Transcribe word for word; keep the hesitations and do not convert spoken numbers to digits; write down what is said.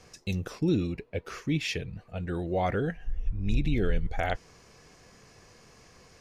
include accretion underwater, meteor impact,